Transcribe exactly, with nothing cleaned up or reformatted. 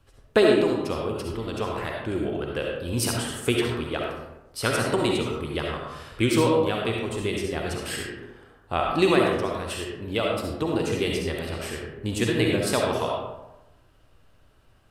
被动转为主动的状态对我们的影响是非常不一样的。想想动力就很不一样啊。比如说你要被迫去练习两个小时啊，另外一种状态是你要主动的去练习两个小时，你觉得哪个效果好？